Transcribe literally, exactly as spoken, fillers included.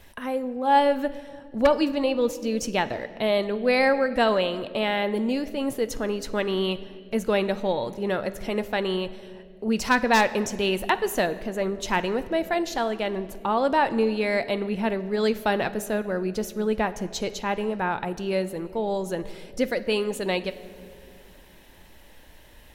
I love what we've been able to do together and where we're going and the new things that twenty twenty is going to hold. You know, it's kind of funny. We talk about in today's episode, because I'm chatting with my friend Shell again, and it's all about New Year, and we had a really fun episode where we just really got to chit-chatting about ideas and goals and different things, and I get